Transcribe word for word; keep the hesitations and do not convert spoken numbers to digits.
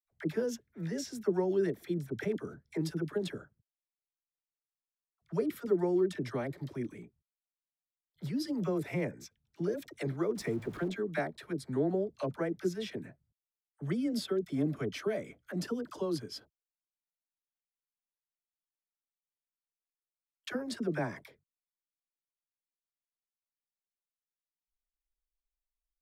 because this is the roller that feeds the paper into the printer. Wait for the roller to dry completely. Using both hands, lift and rotate the printer back to its normal upright position. Reinsert the input tray until it closes. Turn to the back.